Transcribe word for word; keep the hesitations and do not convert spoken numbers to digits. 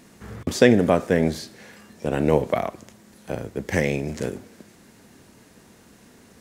I'm singing about things that I know about, uh, the pain, the